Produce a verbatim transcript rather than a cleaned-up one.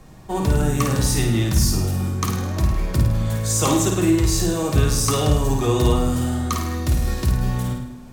Ясеница, солнце принесет из-за угла.